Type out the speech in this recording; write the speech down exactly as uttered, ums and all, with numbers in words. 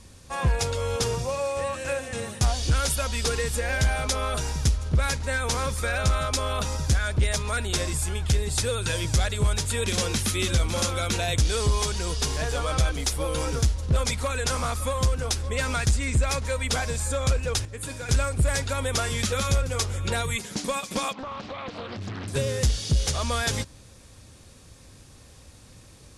Non-stop, you go to Teramo. Back then, one fell, more. Now I get money, yeah, they see me killing shows. Everybody wanna chill, they wanna feel among. I'm like, no, no, that's all about me phone. No. Don't be calling on my phone, no. Me and my G's, all good, we riding solo. It took a long time coming, man, you don't know. Now we pop, pop, pop, pop. I'm on every